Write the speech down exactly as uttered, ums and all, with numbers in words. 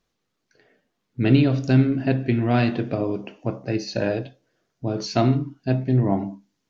Many of them had been right about what they said, while some had been wrong.